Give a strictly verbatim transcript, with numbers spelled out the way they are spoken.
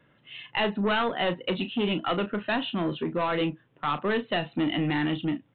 as well as educating other professionals regarding proper assessment and management